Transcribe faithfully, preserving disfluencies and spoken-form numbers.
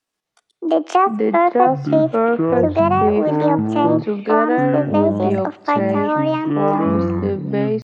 The just the perfect fit together with the object forms the basis of Pythagorean forms the base